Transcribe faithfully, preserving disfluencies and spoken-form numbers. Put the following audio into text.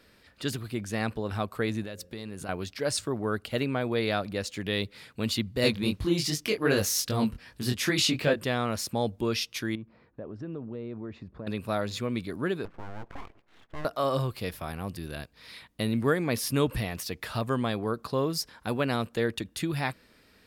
Just a quick example of how crazy that's been is I was dressed for work, heading my way out yesterday when she begged me, please just get rid of the stump. There's a tree she cut down, a small bush tree that was in the way of where she's planting flowers. She wanted me to get rid of it for her. Oh, okay, fine, I'll do that. And wearing my snow pants to cover my work clothes, I went out there, took two hack